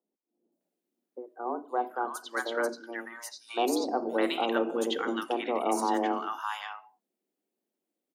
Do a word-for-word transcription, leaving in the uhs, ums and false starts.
It owns restaurants in various states, many of which are located in Central Ohio.